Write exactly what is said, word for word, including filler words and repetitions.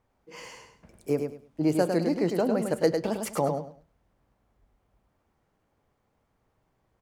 Et les ateliers que je donne, moi, ils s'appellent Pratiquons.